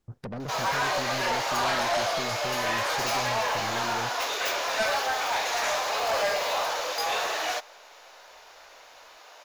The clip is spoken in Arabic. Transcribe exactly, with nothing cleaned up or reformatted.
طب عندك خلفية ممكن نجيب الأماكن يعني اللي ممكن نستنى فين ولا نشتري جاهز ولا نعمل إيه؟